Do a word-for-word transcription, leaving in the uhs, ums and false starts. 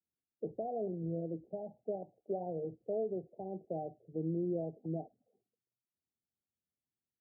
The following year, the cash-strapped Squires sold his contract to the New York Mets.